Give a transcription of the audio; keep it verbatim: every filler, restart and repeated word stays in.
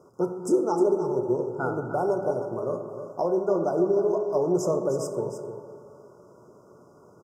ಪ್ರತಿಯೊಂದು ಅಂಗಡಿಗೆ ಹೋಗು, ಒಂದು ಬ್ಯಾನರ್ ಕಲೆಕ್ಟ್ ಮಾಡು, ಅವರಿಂದ ಒಂದು ಐನೂರು ಒಂದು ಸಾವಿರ ರೂಪಾಯಿ ಇಸ್ಕೋ.